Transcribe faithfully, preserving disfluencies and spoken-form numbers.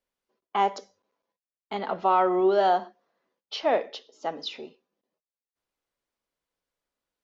at an Avarua Church cemetery.